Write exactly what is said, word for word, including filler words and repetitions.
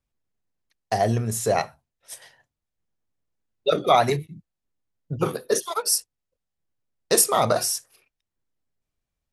اقل من الساعه. يلا عليه. طب اسمع بس، اسمع بس.